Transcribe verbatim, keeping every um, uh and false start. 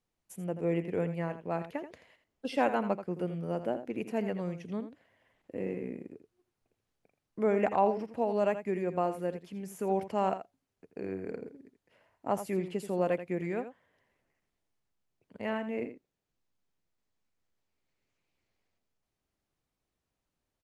aslında böyle bir ön yargı varken dışarıdan bakıldığında da bir İtalyan oyuncunun e, böyle Avrupa olarak görüyor bazıları. Kimisi Orta e, Asya ülkesi olarak görüyor. Yani